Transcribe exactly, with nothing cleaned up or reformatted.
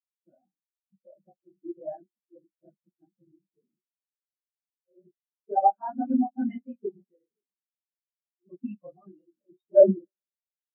trabajando remotamente y que los hijos, ¿no? El sueldo